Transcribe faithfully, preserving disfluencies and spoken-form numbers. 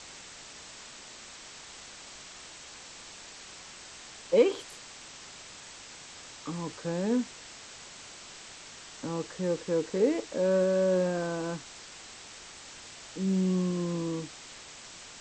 Echt? Okay. Okay, okay, okay. Äh, hm